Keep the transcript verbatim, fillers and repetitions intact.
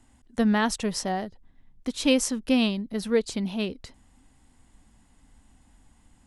The Master said, "The chase of gain is rich in hate."